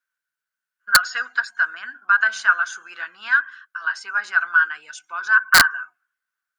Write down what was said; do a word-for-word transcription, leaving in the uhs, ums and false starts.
En el seu testament va deixar la sobirania a la seva germana i esposa Ada.